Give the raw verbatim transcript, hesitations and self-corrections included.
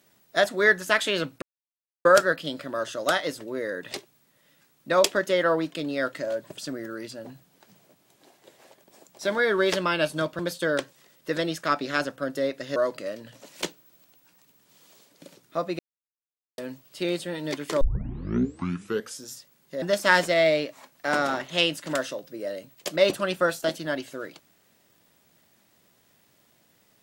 That's weird. This actually is a Burger King commercial. That is weird. No per date or week and year code for some weird reason. Some weird reason mine has no per. Mister Davini's copy has a print date. The hit broken. Hope you get soon. Teenage Mutant Ninja Turtles fixes. And this has a uh, Hanes commercial at the beginning. May twenty-first, nineteen ninety-three.